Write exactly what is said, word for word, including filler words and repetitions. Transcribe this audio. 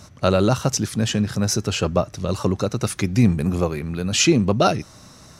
על הלחץ לפני שנכנסת השבת ועל חלוקת התפקידים בין גברים לנשים בבית.